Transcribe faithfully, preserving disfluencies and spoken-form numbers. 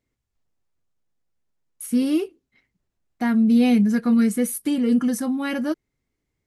Sí, también, o sea, como ese estilo, incluso muerdo.